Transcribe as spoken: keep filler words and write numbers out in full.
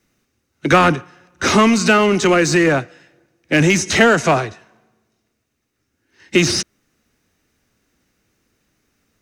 God comes down to Isaiah, and he's terrified. He's